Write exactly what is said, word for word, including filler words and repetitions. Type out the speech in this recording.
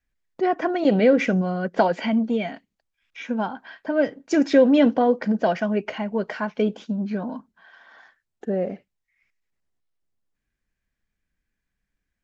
对啊，他们也没有什么早餐店，是吧？他们就只有面包，可能早上会开或咖啡厅这种。对，